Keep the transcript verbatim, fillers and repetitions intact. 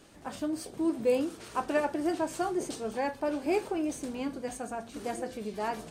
Achamos por bem a apresentação desse projeto para o reconhecimento dessas ati- dessa atividade